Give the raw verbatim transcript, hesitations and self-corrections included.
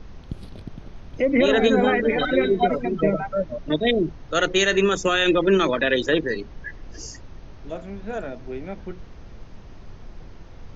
तेह्र दिन तर तेह्र दिनमा सय अङ्क पनि नघटे रहेछ है फेरि लक्ष्मी सर भुइँमा फुट